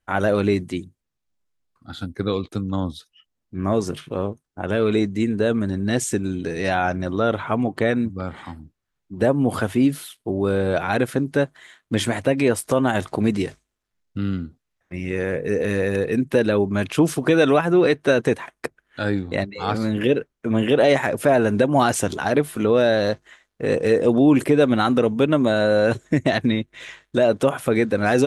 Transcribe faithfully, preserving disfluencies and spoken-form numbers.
علاء ولي الدين. عشان كده قلت الناظر. الناظر، اه علاء ولي الدين ده من الناس اللي يعني الله يرحمه، كان الله يرحمه. دمه خفيف، وعارف انت مش محتاج يصطنع الكوميديا. امم. يعني آه، آه، انت لو ما تشوفه كده لوحده انت تضحك. ايوه، يعني عسل. من غير من غير اي حاجه، فعلا دمه عسل، عارف اللي هو آه، آه، قبول كده من عند ربنا ما يعني. لا تحفه جدا. انا عايز